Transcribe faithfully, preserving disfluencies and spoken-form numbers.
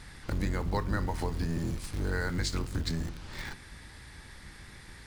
being a board member for the uh, National Footy